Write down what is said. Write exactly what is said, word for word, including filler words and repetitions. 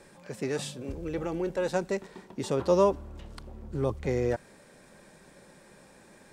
Es decir, es un libro muy interesante y sobre todo lo que